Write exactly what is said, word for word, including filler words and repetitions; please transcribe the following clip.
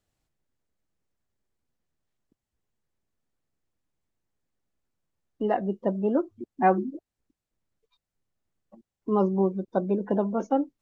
لا، بتتبله. أو مظبوط، بتتبله كده ببصل